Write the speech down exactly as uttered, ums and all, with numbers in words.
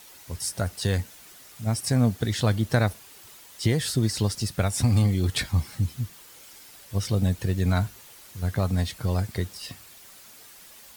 v podstate na scénu prišla gitara tiež v súvislosti s pracovným výučom. V poslednej triede na základnej škole, keď